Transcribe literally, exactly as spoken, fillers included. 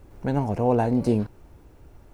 ไม่ต้องขอโทษแล้วจริงๆ